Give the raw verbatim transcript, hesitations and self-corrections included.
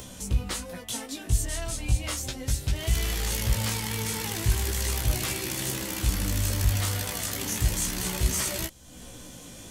Can you tell me, is this fair?